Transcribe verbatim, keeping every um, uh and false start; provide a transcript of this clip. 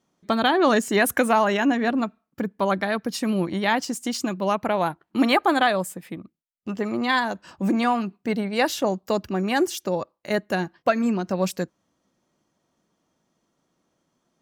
Понравилось, и я сказала, я, наверное, предполагаю, почему. И я частично была права. Мне понравился фильм. Для меня в нем перевешивал тот момент, что это, помимо того, что это